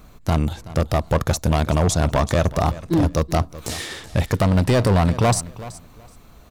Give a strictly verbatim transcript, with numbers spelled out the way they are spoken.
tämän tota, podcastin aikana useampaan kertaan. Mm. Ja, tota, ehkä tämmöinen tietynlainen klass...